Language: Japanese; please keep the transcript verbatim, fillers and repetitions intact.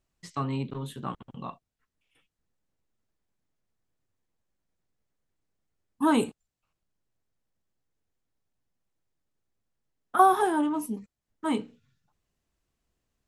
したね、移動手段が。はい。あ、はい、ありますね。はい。